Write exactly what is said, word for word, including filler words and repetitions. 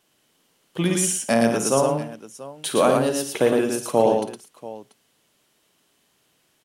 Please add a song to Aine's playlist called